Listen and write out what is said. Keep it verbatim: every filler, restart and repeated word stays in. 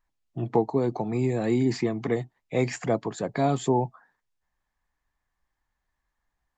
un poco de comida ahí, siempre extra por si acaso.